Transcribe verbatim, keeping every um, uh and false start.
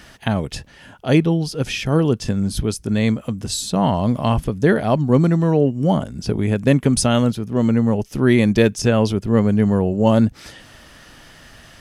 out. Idols of Charlatans was the name of the song off of their album, Roman numeral one. So we had Then Come Silence with Roman numeral three and Dead Cells with Roman numeral one.